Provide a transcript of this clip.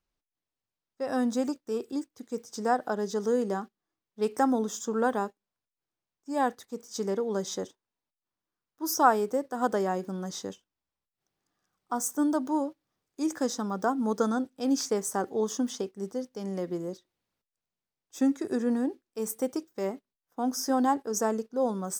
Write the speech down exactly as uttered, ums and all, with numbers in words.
ve öncelikle ilk tüketiciler aracılığıyla reklam oluşturularak diğer tüketicilere ulaşır. Bu sayede daha da yaygınlaşır. Aslında bu ilk aşamada modanın en işlevsel oluşum şeklidir denilebilir. Çünkü ürünün estetik ve fonksiyonel özellikli olması